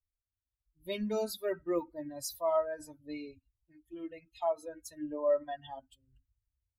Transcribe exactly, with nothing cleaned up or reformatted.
Windows were broken as far as away, including thousands in lower Manhattan.